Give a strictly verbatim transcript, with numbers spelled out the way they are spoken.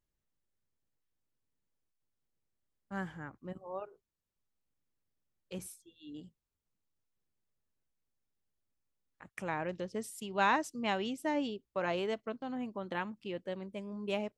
Ajá, mejor es sí. Ah, claro, entonces si vas, me avisas y por ahí de pronto nos encontramos, que yo también tengo un viaje